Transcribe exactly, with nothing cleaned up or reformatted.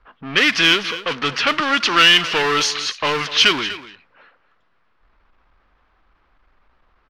Native of the temperate rainforests of Chile.